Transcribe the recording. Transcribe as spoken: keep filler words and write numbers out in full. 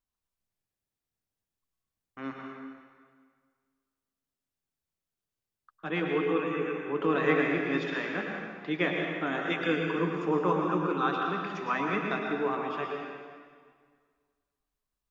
हम्म। अरे वो तो रहेगा, वो तो रहेगा ही, बेस्ट रहेगा। ठीक है। अ, एक ग्रुप फोटो हम लोग लास्ट में खिंचवाएंगे ताकि वो हमेशा के